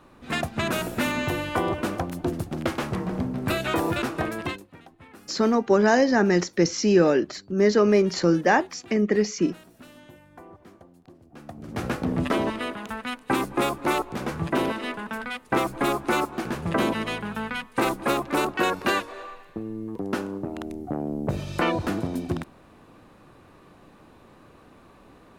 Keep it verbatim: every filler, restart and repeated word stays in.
Són oposades amb els pecíols, més o menys soldats entre si.